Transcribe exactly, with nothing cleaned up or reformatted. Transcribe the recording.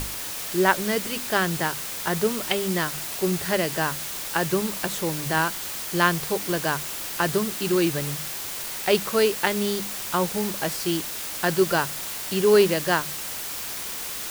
ꯂꯥꯛꯅꯗ꯭ꯔꯤꯀꯥꯟꯗ ꯑꯗꯨꯝ ꯑꯩꯅ ꯀꯨꯝꯊꯔꯒ ꯑꯗꯨꯝ ꯑꯁꯣꯝꯗ ꯂꯥꯟꯊꯣꯛꯂꯒ ꯑꯗꯨꯝ ꯏꯔꯣꯏꯕꯅꯤ꯫ ꯑꯩꯈꯣꯏ ꯑꯅꯤ ꯑꯍꯨꯝ ꯑꯁꯤ ꯑꯗꯨꯒ ꯏꯔꯣꯏꯔꯒ